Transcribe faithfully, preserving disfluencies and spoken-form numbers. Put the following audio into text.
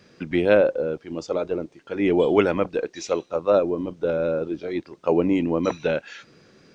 بها في مسار العدالة الانتقالية، وأولها مبدأ اتصال القضاء ومبدأ رجعية القوانين ومبدأ